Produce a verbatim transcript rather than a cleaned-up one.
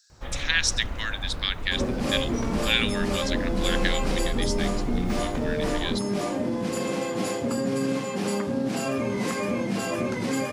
fantastic part of this podcast in the middle. I don't know where it was. I kind of black out when we do these things. I don't know where anything is.